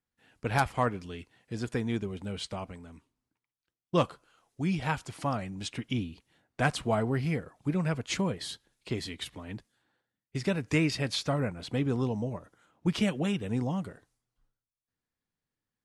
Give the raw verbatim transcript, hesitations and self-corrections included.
but half-heartedly, as if they knew there was no stopping them. "Look, we have to find Mister E. That's why we're here. We don't have a choice," Casey explained. "He's got a day's head start on us, maybe a little more. We can't wait any longer."